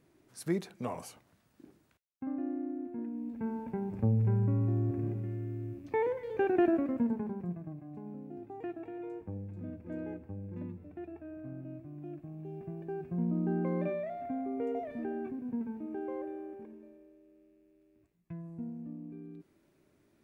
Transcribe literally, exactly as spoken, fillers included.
Sweet North.